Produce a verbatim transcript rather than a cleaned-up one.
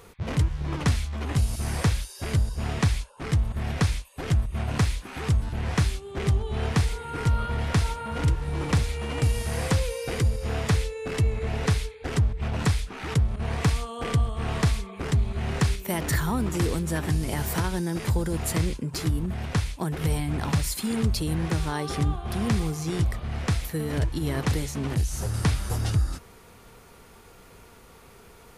Vertrauen Sie unserem erfahrenen Produzententeam und wählen aus vielen Themenbereichen die Musik für Ihr Business.